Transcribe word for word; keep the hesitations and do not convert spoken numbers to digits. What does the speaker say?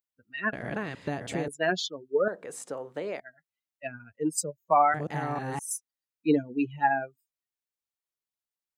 matter. And I, that transnational work is still there. Uh, insofar as, you know, we have